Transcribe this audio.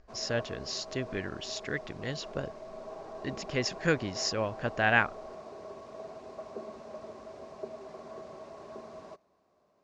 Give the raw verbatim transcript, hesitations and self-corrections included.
such a stupid restrictiveness, but it's a case of cookies, so I'll cut that out.